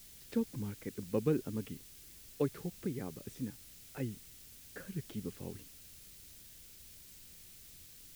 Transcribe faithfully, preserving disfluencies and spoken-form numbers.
Stock market ꯕꯕꯜ ꯑꯃꯒꯤ ꯑꯣꯏꯊꯣꯛꯄ ꯌꯥꯕ ꯑꯁꯤꯅ ꯑꯩ ꯈꯔ ꯀꯤꯕ ꯐꯥꯎꯏ꯫